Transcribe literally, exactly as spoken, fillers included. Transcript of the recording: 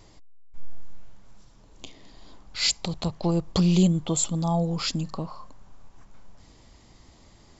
что такое плинтус в наушниках